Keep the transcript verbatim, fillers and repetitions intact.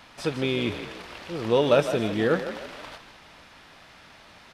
It took me it was a little less than a year.